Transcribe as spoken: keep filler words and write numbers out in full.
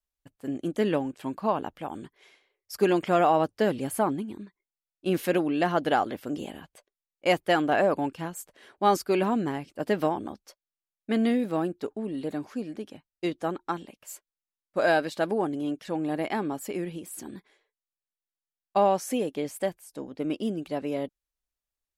inte långt från Karlaplan. Skulle hon klara av att dölja sanningen? Inför Olle hade det aldrig fungerat. Ett enda ögonkast och han skulle ha märkt att det var något. Men nu var inte Olle den skyldige, utan Alex. På översta våningen krånglade Emma sig ur hissen. A. Segerstedt stod det med ingraverad